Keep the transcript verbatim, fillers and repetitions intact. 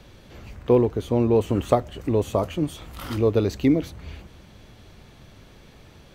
todo lo que son los, los suctions y los del skimmers.